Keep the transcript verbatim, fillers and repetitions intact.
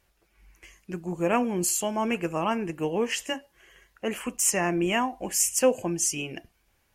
Deg ugraw n Ṣṣumam i yeḍran deg ɣuct alef u ttɛemya u setta u xemsin.